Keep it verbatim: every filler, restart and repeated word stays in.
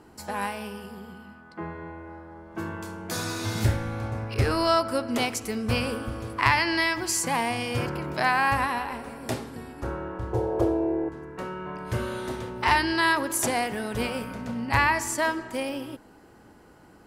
You woke up next to me, I never said goodbye, and now it's settled in as something